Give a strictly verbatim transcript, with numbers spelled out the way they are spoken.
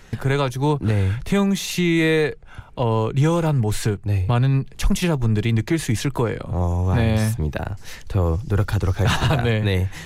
그래가지고 네. 태용 씨의 어, 리얼한 모습 네. 많은 청취자분들이 느낄 수 있을 거예요. 어, 알겠습니다. 네. 더 노력하도록 하겠습니다. 네. 네.